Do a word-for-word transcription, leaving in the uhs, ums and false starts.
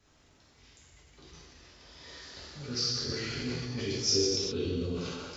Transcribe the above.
Расскажи рецепт блинов.